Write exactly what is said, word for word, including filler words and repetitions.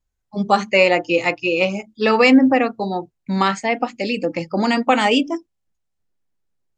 Un pastel aquí, aquí es, lo venden pero como masa de pastelito, que es como una empanadita.